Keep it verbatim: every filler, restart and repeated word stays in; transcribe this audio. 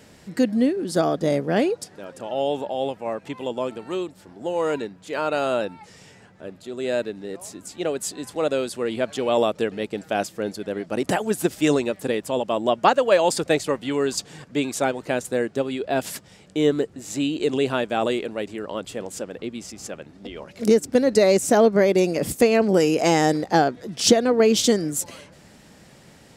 good news all day, right? No, to all all of our people along the route, from Lauren and Gianna and, and Juliet, and it's it's you know it's it's one of those where you have Joelle out there making fast friends with everybody. That was the feeling of today. It's all about love. By the way, also thanks to our viewers being simulcast there, W F M Z in Lehigh Valley and right here on Channel seven, A B C seven, New York. It's been a day celebrating family and uh, generations